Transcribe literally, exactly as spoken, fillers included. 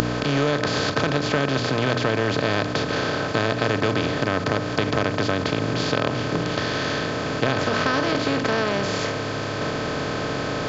U X content strategists and U X writers at uh, at Adobe in our pro big product design team. So, yeah. So how did you guys